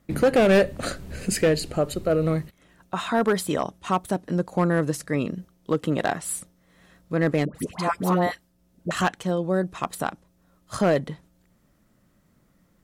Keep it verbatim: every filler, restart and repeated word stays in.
You click on it, this guy just pops up out of nowhere. A harbor seal pops up in the corner of the screen, looking at us. Winterband taps on it. The hot kill word pops up. Hood.